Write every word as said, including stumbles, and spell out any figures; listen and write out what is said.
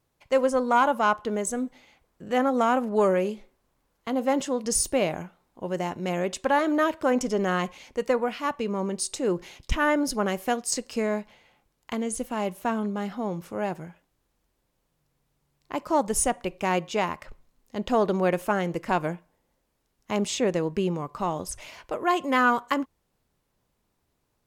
There was a lot of optimism, then a lot of worry, and eventual despair over that marriage, but I am not going to deny that there were happy moments too, times when I felt secure and as if I had found my home forever. I called the septic guy Jack and told him where to find the cover. I am sure there will be more calls, but right now I'm